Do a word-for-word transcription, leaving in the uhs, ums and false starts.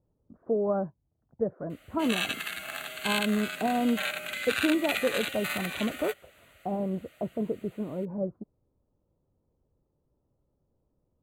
four different timelines. Um, and it turns out that it's based on a comic book, and I think it definitely has